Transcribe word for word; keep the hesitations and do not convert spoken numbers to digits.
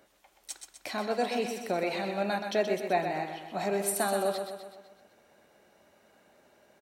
Cafodd yr heithgor ei hanfon adref i'r Gwener oherwydd salwch